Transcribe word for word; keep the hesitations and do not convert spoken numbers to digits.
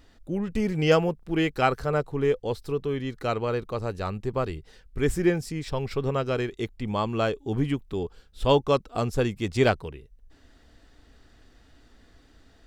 কুলটির নিয়ামতপুরে কারখানা খুলে অস্ত্র তৈরির কারবারের কথা জানতে পারে প্রেসিডেন্সি সংশোধনাগারের একটি মামলায় অভিযুক্ত শওকত আনসারিকে জেরা করে